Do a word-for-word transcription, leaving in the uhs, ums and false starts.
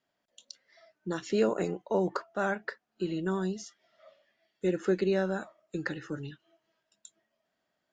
Nació en Oak Park, Illinois, pero fue criada en California.